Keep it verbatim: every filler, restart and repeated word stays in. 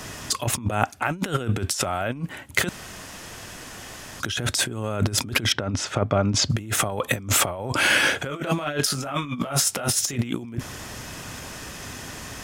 offenbar andere bezahlen. Chris, Geschäftsführer des Mittelstandsverbands B V M V. Hören wir doch mal zusammen, was das C D U mit